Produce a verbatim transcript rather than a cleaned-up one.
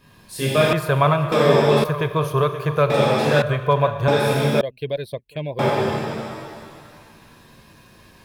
ଶିବାଜୀ ସେମାନଙ୍କର ଉପସ୍ଥିତିକୁ ସୁରକ୍ଷିତ ଜର୍ଜିଆ ଦ୍ୱୀପ ମଧ୍ୟରେ ସୀମିତ ରଖିବାରେ ସକ୍ଷମ ହୋଇଥିଲେ।